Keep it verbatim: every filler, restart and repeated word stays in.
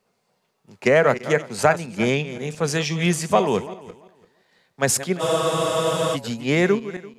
Não quero aqui acusar ninguém, nem fazer juízo de valor. Mas que de dinheiro